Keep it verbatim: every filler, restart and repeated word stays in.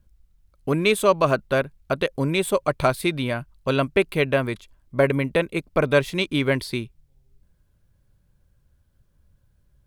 ਉੱਨੀ ਸੌ ਬਹੱਤਰ ਅਤੇ ਉੱਨੀ ਸੌ ਅਠਾਸੀ ਦੀਆਂ ਓਲੰਪਿਕ ਖੇਡਾਂ ਵਿੱਚ ਬੈਡਮਿੰਟਨ ਇੱਕ ਪ੍ਰਦਰਸ਼ਨੀ ਈਵੈਂਟ ਸੀ।